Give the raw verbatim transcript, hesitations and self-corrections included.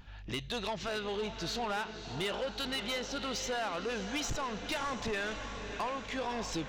Les deux grands favorites sont là, mais retenez bien ce dossard, le huit cent quarante et un, en l'occurrence